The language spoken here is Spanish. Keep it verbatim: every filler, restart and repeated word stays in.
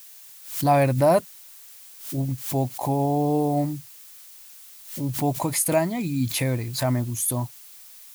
La verdad, un poco, un poco extraña y chévere, o sea, me gustó.